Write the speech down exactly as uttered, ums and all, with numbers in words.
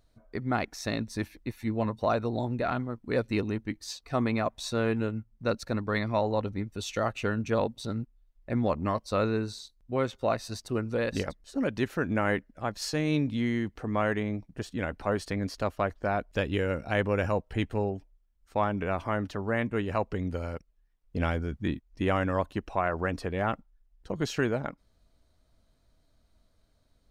it makes sense if, if you want to play the long game. We have the Olympics coming up soon, and that's going to bring a whole lot of infrastructure and jobs and, and whatnot. So there's worse places to invest. Yeah. Just on a different note, I've seen you promoting, just, you know, posting and stuff like that, that you're able to help people find a home to rent, or you're helping the, you know, the, the, the owner occupier rent it out. Talk us through that.